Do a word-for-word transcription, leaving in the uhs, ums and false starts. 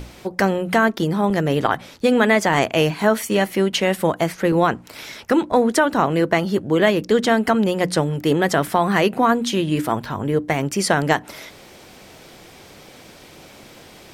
更加健康嘅未來，英文咧就係 A Healthier Future for Everyone。咁澳洲糖尿病協會咧，亦都將今年嘅重點咧就放喺關注預防糖尿病之上嘅。